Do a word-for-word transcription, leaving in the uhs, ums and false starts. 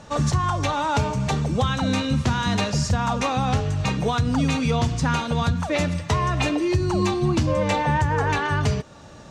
Tower, one finest hour, one New York town, one Fifth Avenue, yeah.